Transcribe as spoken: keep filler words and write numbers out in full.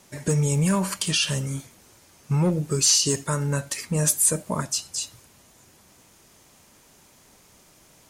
"Jakbym je miał w kieszeni, mógłbyś je pan natychmiast zapłacić."